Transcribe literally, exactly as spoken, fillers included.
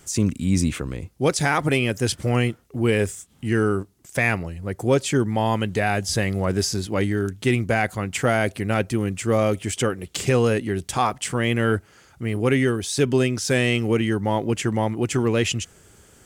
It seemed easy for me. What's happening at this point with your family? Like, what's your mom and dad saying why this is, why you're getting back on track, you're not doing drugs, you're starting to kill it, you're the top trainer? I mean, what are your siblings saying? What are your mom, what's your mom, what's your relationship?